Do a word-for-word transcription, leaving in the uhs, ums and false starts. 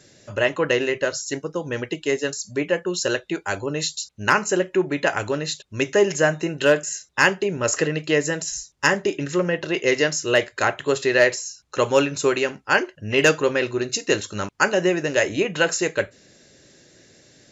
bronchodilators, sympathomimetic agents, beta two selective agonists, non-selective beta agonists, methylxanthine drugs, anti-muscarinic agents, anti-inflammatory agents like corticosteroids, cromolyn sodium and nidocromyl గురించి తెలుసుకుందాం. And అదే విధంగా ఈ drugs యొక్క